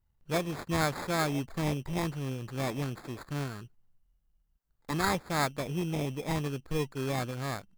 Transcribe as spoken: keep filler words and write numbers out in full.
Let us now saw you playing mentally into that youngster's plan, and I thought that he made the end of the poker rather hot.